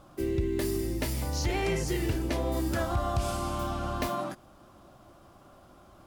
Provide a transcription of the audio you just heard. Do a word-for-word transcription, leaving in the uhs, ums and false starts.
Jésus mon nom.